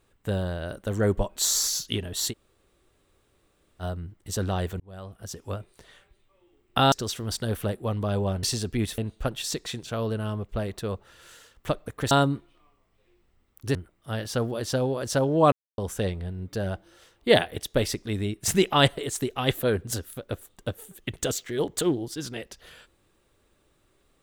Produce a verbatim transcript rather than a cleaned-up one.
the the robots, you know, see, um, is alive and well, as it were. Uh, crystals from a snowflake one by one. This is a beautiful. Punch a six-inch hole in armor plate or pluck the crystal. Um, it's a it's a it's a wonderful thing, and uh, yeah, it's basically the it's the i it's the iPhones of, of of industrial tools, isn't it?